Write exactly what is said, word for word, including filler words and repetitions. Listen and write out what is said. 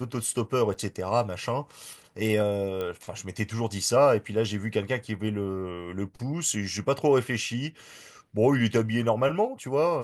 d'autostopper, et cetera, machin. Et euh, enfin, je m'étais toujours dit ça. Et puis là, j'ai vu quelqu'un qui avait le, le pouce et j'ai pas trop réfléchi. Bon, il était habillé normalement, tu vois.